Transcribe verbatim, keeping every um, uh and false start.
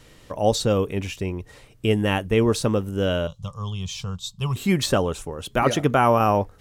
are also interesting in that they were some of the, the earliest shirts. They were huge sellers for us. Bow yeah. Chicka Bow Wow